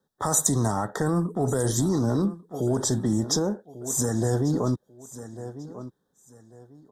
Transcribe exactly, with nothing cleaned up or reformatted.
Pastinaken, Auberginen, rote Beete, Sellerie und Sellerie und Sellerie